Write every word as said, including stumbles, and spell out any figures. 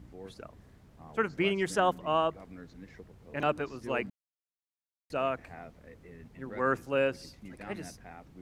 So, sort of beating yourself up, and up it was like, stuck, you're worthless. Like, I just